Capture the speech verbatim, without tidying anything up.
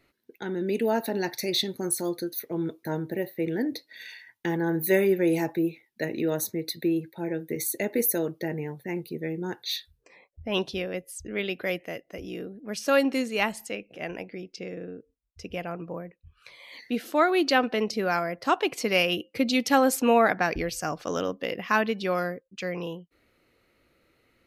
I'm a midwife and lactation consultant from Tampere, Finland, and I'm very, very happy that you asked me to be part of this episode, Danielle. Thank you very much. Thank you. It's really great that, that you were so enthusiastic and agreed to, to get on board. Before we jump into our topic today, could you tell us more about yourself a little bit? How did your journey